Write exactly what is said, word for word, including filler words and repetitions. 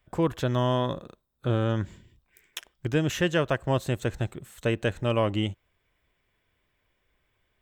Kurczę, no yy, gdybym siedział tak mocniej w, techni- w tej technologii,